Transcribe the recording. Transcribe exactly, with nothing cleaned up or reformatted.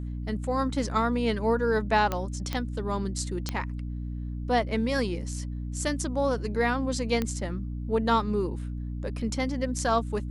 and formed his army in order of battle to tempt the Romans to attack. But Aemilius, sensible that the ground was against him, would not move, but contented himself with